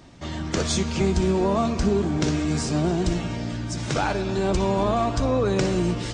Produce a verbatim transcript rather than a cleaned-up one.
But you gave me one good reason to fight and never walk away.